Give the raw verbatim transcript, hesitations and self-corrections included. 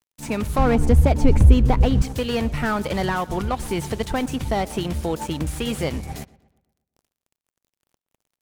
Forest are set to exceed the eight billion pounds in allowable losses for the twenty thirteen fourteen season.